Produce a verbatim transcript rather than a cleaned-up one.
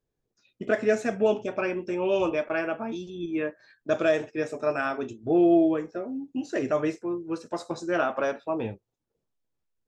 E para criança é bom, porque a praia não tem onda, é a praia da Bahia, dá para a criança entrar na água de boa. Então, não sei, talvez você possa considerar a praia do Flamengo.